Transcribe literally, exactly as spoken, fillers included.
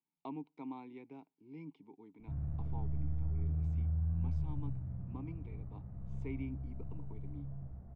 ꯑꯃꯨꯛ ꯇꯥꯃꯥꯂꯤꯌꯥꯗ ꯂꯦꯡꯈꯤꯕ ꯑꯣꯏꯕꯅ ꯑꯐꯥꯎꯕ ꯅꯤꯡꯊꯧꯔꯦꯜ ꯑꯁꯤ ꯃꯁꯥꯃꯛ ꯃꯃꯤꯡ ꯂꯩꯔꯕ ꯁꯩꯔꯦꯡ ꯏꯕ ꯑꯃ ꯑꯣꯏꯔꯝꯃꯤ꯫